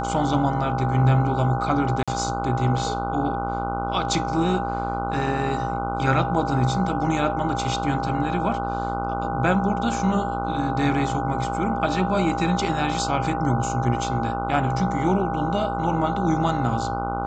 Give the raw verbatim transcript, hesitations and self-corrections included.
son zamanlarda gündemde olan o color deficit dediğimiz o açıklığı e, yaratmadığın için, tabi bunu yaratmanın da çeşitli yöntemleri var. Ben burada şunu e, devreye sokmak istiyorum. Acaba yeterince enerji sarf etmiyor musun gün içinde? Yani çünkü yorulduğunda normalde uyuman lazım.